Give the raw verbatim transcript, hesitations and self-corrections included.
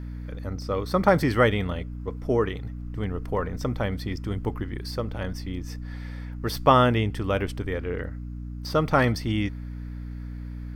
And so sometimes he's writing like reporting, doing reporting. Sometimes he's doing book reviews. Sometimes he's responding to letters to the editor. Sometimes he